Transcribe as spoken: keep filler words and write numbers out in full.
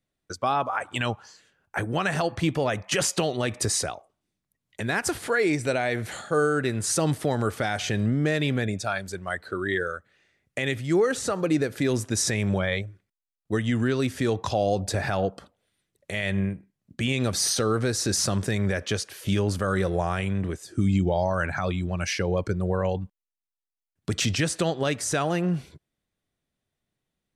Bob, I, you know, I want to help people. I just don't like to sell. And that's a phrase that I've heard in some form or fashion many, many times in my career. And if you're somebody that feels the same way, where you really feel called to help and being of service is something that just feels very aligned with who you are and how you want to show up in the world, but you just don't like selling,